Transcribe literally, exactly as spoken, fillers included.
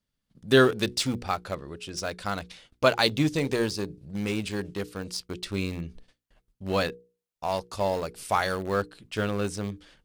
they're the Tupac cover, which is iconic. But I do think there's a major difference between what I'll call like firework journalism